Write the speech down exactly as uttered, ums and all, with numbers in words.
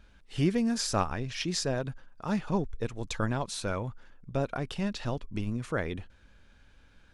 Heaving a sigh, she said, "I hope it will turn out so, but I can't help being afraid."